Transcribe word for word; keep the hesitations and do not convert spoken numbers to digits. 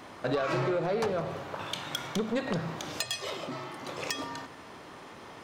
À, giờ cũng chưa thấy không nhúc nhích nè.